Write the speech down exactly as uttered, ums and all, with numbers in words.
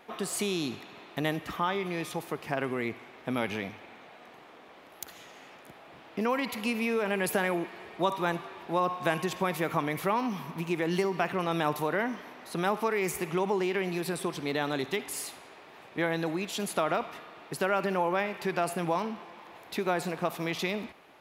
to see an entire new software category emerging. In order to give you an understanding of what, went, what vantage point we are coming from, we give you a little background on Meltwater. So Meltwater is the global leader in user and social media analytics. We are a Norwegian startup. We started out in Norway in two thousand one, two guys on a coffee machine.